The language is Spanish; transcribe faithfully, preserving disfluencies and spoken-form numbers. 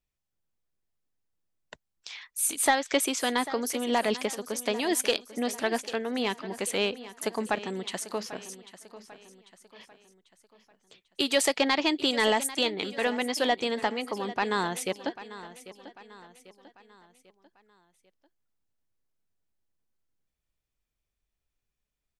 Sí, ¿sabes que sí suena como similar al queso costeño? Es que nuestra gastronomía como que se, se compartan muchas cosas. Y yo sé que en Argentina las tienen, pero en Venezuela tienen también como empanadas, ¿cierto?